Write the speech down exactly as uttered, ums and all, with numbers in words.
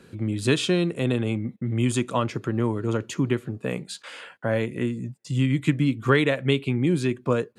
musician and in a music entrepreneur. Those are two different things, right? It- you, you could be great at making music, but